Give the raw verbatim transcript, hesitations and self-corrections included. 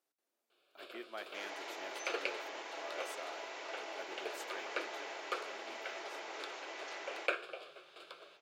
I give my hands a chance to heal from R S I, competitive strength.